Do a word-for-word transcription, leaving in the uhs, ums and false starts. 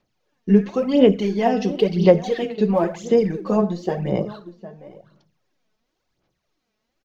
Le premier étayage auquel il a directement accès est le corps de sa mère.